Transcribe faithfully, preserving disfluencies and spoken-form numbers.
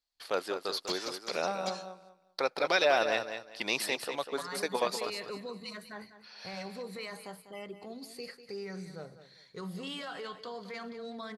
fazer outras coisas pra, pra trabalhar, né? Que nem sempre é uma coisa que você gosta. Eu vou ver essa, é, eu vou ver essa série com certeza. Eu vi, eu tô vendo uma